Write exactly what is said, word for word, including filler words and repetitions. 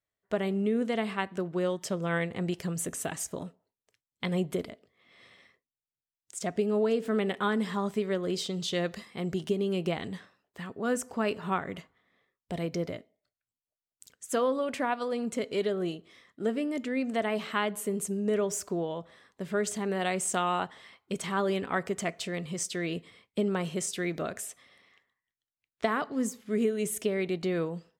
but I knew that I had the will to learn and become successful. And I did it. Stepping away from an unhealthy relationship and beginning again. That was quite hard, but I did it. Solo traveling to Italy, living a dream that I had since middle school, the first time that I saw Italian architecture and history in my history books. That was really scary to do,